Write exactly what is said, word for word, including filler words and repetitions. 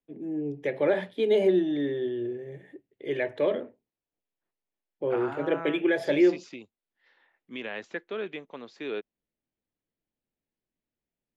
Mm, ¿te acuerdas quién es el el actor? ¿O en qué otra Ah, película ha sí, sí, salido? sí. Mira, este actor es bien conocido.